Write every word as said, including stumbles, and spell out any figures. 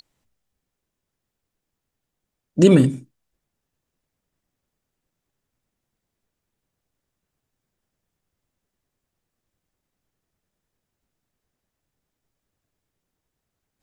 Dime.